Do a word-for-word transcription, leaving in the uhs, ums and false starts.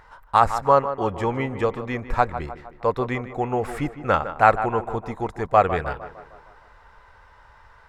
আসমান ও জমিন যতদিন থাকবে ততদিন কোনো ফিতনা তার কোনো ক্ষতি করতে পারবে না।